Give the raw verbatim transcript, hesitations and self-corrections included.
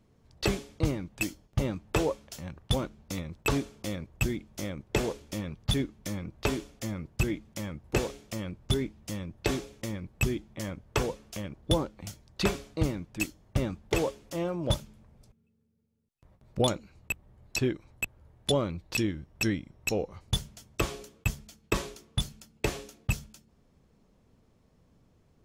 Two and three and four and one and two and three and four and two and two and three and four and three and two and three and four and one and two and three and four and one. One, two, one, two, three, four.